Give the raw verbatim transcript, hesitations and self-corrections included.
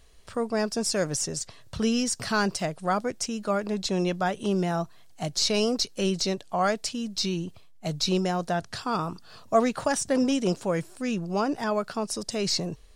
programs and services, please contact Robert T. Gardner Junior by email at change agent r t g at gmail dot com or request a meeting for a free one-hour consultation